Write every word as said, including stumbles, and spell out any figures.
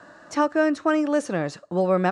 Telco and twenty listeners will remember